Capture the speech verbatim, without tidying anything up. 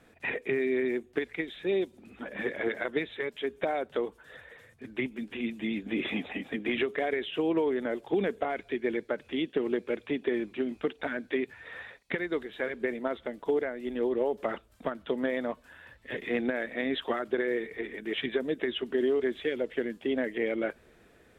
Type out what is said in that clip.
Eh, perché se eh, avesse accettato di, di, di, di, di giocare solo in alcune parti delle partite o le partite più importanti, credo che sarebbe rimasto ancora in Europa, quantomeno in, in squadre decisamente superiori sia alla Fiorentina che alla